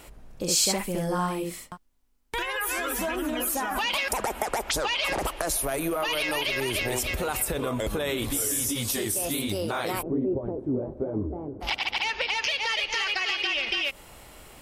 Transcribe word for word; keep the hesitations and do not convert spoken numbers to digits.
is Sheffield Live. That's right, you already know what it is, man. It's Platinum Plates, D J Ski, ninety-three point two F M.